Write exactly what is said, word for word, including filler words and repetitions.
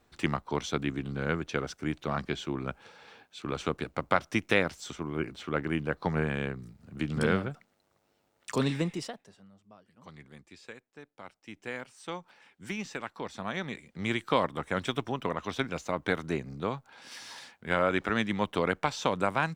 L'ultima corsa di Villeneuve c'era scritto anche sul, sulla sua partì terzo sul, sulla griglia come Villeneuve. Con il ventisette, se non sbaglio. No? Con il ventisette, partì terzo, vinse la corsa, ma io mi, mi ricordo che a un certo punto quella corsa lì la stava perdendo, aveva dei problemi di motore, passò davanti